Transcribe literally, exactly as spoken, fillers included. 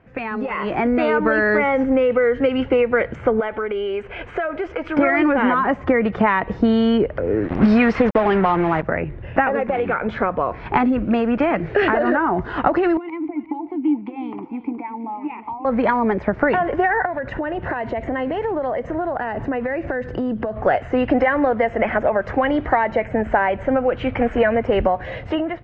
family yes, and neighbors. Family, friends, neighbors, maybe favorite celebrities. So just, it's really Darren was fun. Not a scaredy cat. He uh, used his bowling ball in the library. That and was I bet me. He got in trouble. And he maybe did. I don't know. Okay, we want to emphasize both of these games. You can download yes. all of the elements for free. Um, there are over twenty projects, and I made a little, it's a little, uh, it's my very first e-booklet. So you can download this, and it has over twenty projects inside, some of which you can see on the table. So you can just